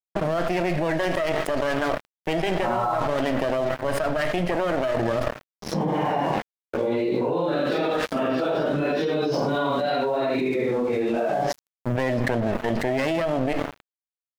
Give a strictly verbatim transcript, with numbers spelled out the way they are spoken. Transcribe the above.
बहुत ही अभी golden type चल रहा है ना, फील्डिंग करो और बॉलिंग करो, बस अब बैटिंग करो और बैठ जाओ। बिल्कुल बिल्कुल यही हम भी